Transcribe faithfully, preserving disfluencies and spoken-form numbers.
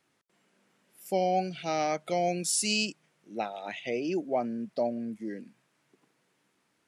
放下鋼絲拿起運動員